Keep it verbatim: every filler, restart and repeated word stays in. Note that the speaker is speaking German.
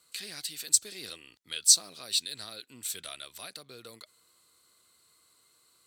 Kreativ inspirieren mit zahlreichen Inhalten für deine Weiterbildung.